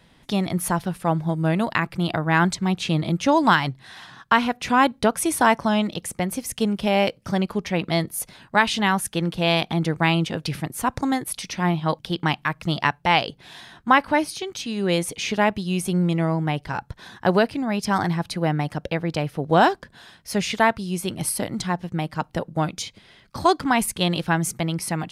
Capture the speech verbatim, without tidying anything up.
skin and suffer from hormonal acne around my chin and jawline. I have tried doxycycline, expensive skincare, clinical treatments, Rationale skincare, and a range of different supplements to try and help keep my acne at bay. My question to you is, should I be using mineral makeup? I work in retail and have to wear makeup every day for work. So should I be using a certain type of makeup that won't clog my skin if I'm spending so much